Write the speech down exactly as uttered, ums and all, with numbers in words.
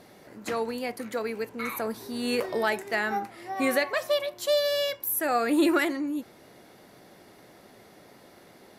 Joey, I took Joey with me, so he liked them. He was like, my favorite chips! So he went and he